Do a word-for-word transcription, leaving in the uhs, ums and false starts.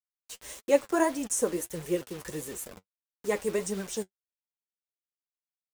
Jak poradzić sobie z tym wielkim kryzysem? Jakie będziemy przechodzić